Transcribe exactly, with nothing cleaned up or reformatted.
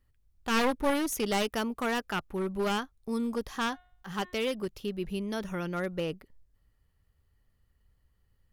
তাৰোপৰিও চিলাই কাম কৰা কাপোৰ বোৱা ঊণ গুঠা হাতেৰে গুঠি বিভিন্ন ধৰণৰ বেগ